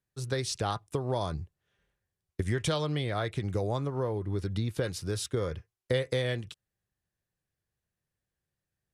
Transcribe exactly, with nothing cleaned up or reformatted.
they stopped the run. If you're telling me I can go on the road with a defense this good and, and